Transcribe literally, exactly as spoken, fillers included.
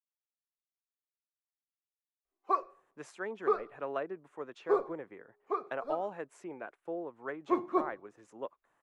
The stranger knight had alighted before the chair of Guinevere, and all had seen that full of rage and pride was his look.